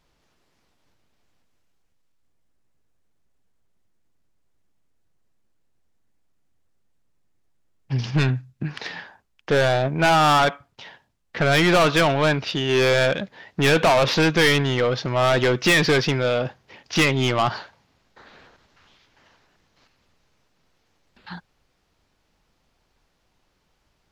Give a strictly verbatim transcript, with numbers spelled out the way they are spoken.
嗯哼，对，那可能遇到这种问题，你的导师对于你有什么有建设性的建议吗？